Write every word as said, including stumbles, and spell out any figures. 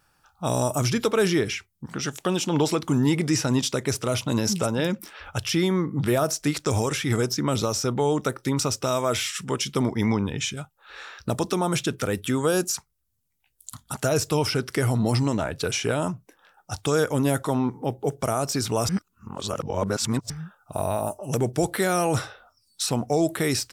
A vždy to prežiješ. V konečnom dôsledku nikdy sa nič také strašné nestane. A čím viac týchto horších vecí máš za sebou, tak tým sa stávaš voči tomu imunnejšia. No a potom mám ešte tretiu vec. A tá je z toho všetkého možno najťažšia. A to je o nejakom, o, o práci s vlastným. A, lebo pokiaľ som OK s